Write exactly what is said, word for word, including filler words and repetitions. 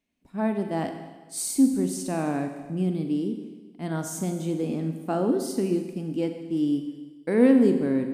part of that superstar community, and I'll send you the info so you can get the early bird